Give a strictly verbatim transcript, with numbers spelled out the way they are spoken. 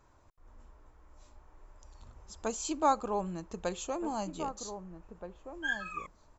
спасибо огромное ты большой молодец